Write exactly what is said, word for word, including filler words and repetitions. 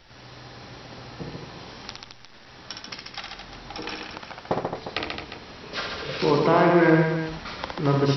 For diagram number